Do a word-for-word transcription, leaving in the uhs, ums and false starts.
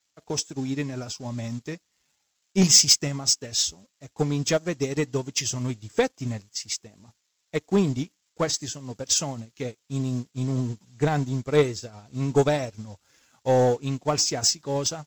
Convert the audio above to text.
a costruire nella sua mente il sistema stesso e comincia a vedere dove ci sono i difetti nel sistema. E quindi queste sono persone che in, in una grande impresa, in governo o in qualsiasi cosa,